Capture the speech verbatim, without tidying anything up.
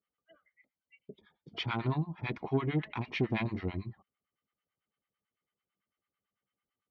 The channel, headquartered at Trivandrum.